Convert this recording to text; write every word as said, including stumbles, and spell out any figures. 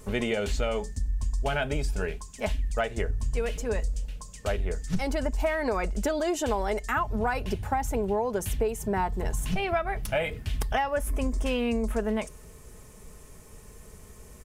videos, so why not these three? Yeah. Right here. Do it to it. Right here. Enter the paranoid, delusional, and outright depressing world of space madness. Hey, Robert. Hey. I was thinking for the next